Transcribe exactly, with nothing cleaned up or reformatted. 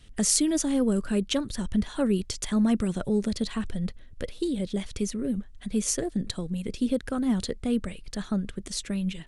As soon as I awoke, I jumped up and hurried to tell my brother all that had happened, but he had left his room, and his servant told me that he had gone out at daybreak to hunt with the stranger.